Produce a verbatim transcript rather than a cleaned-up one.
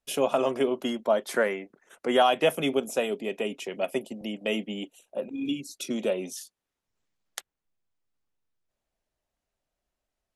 sure how long it would be by train. But yeah, I definitely wouldn't say it would be a day trip. I think you'd need maybe at least two days.